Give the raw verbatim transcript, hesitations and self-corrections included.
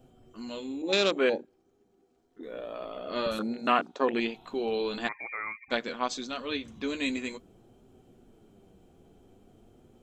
I'm a little bit uh, not totally cool and happy with the fact that Hasu's not really doing anything with